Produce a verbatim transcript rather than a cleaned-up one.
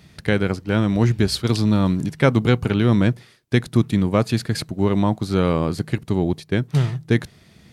така и да разгледаме, може би е свързана и така добре преливаме, тъй като от иновация исках си поговоря малко за, за криптовалутите, mm-hmm. тъй като